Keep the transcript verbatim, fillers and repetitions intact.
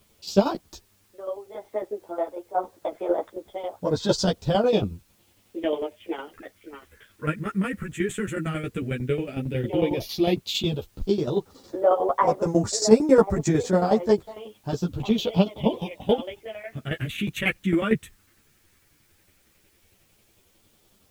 Shite. No, this isn't political, if you listen to it. Well, it's just sectarian. No, it's not. It's not. Right, my, my producers are now at the window and they're no. going a slight shade of pale. No, I But the most senior producer, I think, has the producer... Has, hold, hold, hold, has she checked you out?